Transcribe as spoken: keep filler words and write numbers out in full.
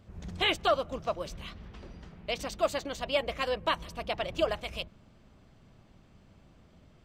Es todo culpa vuestra. Esas cosas nos habían dejado en paz hasta que apareció la C G.